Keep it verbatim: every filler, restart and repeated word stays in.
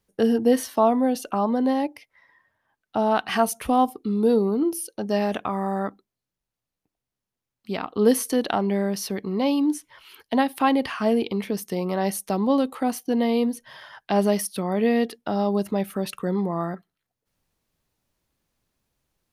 uh, this farmer's almanac uh, has twelve moons that are yeah, listed under certain names, and I find it highly interesting. And I stumbled across the names as I started uh, with my first grimoire.